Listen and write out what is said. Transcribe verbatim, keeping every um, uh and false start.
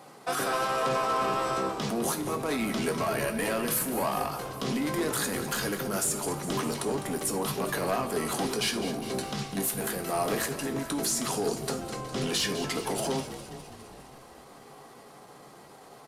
ברוכים הבאים למעייני הרפואה. לידיעתכם, חלק מהשיחות מוקלטות לצורך בקרה ואיכות השירות. לפניכם מערכת לניתוב שיחות לשירות לקוחות.